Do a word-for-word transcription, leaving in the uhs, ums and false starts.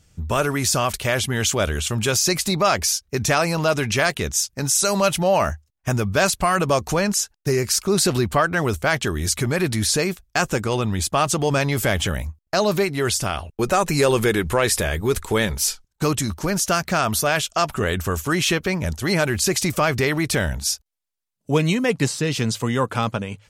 Buttery soft cashmere sweaters from just sixty bucks, Italian leather jackets, and so much more. And the best part about Quince, they exclusively partner with factories committed to safe, ethical, and responsible manufacturing. Elevate your style without the elevated price tag with Quince. Go to quince.com slash upgrade for free shipping and three sixty-five day returns. When you make decisions for your company,